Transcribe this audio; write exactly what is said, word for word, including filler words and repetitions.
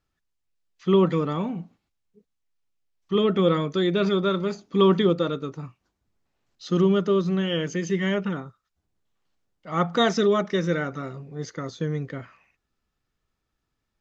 Float हो रहा हूँ, फ्लोट हो रहा हूँ, तो इधर से उधर बस फ्लोट ही होता रहता था। शुरू में तो उसने ऐसे ही सिखाया था। आपका शुरुआत कैसे रहा था इसका, स्विमिंग का?